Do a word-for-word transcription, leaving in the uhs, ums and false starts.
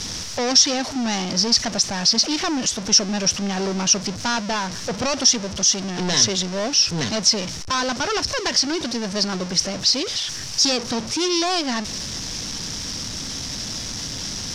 όσοι έχουμε ζήσει καταστάσεις, είχαμε στο πίσω μέρος του μυαλού μας ότι πάντα ο πρώτος ύποπτος είναι ναι. ο σύζυγος, ναι. έτσι. Αλλά παρόλα αυτά, εντάξει, εννοείται ότι δεν θες να το πιστέψεις και το τι λέγαν